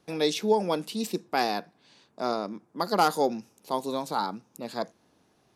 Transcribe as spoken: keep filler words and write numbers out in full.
ในช่วงวันที่สิบแปดเอ่อมกราคมสองพันยี่สิบสามนะครับ